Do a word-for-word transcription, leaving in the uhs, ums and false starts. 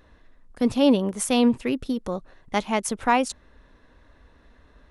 containing the same three people that had surprised